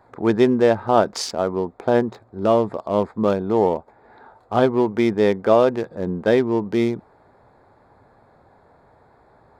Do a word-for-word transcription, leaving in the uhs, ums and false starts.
Within their hearts I will plant love of my law. I will be their God, and they will be